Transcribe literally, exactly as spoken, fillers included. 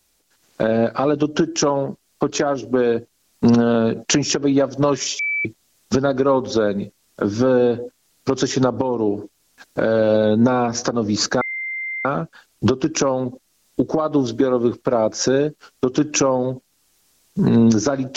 ale dotyczą chociażby częściowej jawności wynagrodzeń w procesie naboru na stanowiska, dotyczą układów zbiorowych pracy, dotyczą zaliczenia